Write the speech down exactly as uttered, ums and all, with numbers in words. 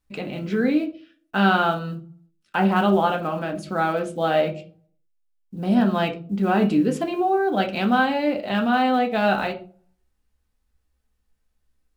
an injury, um, I had a lot of moments where I was like, "Man, like, do I do this anymore? Like, am I am I like a I"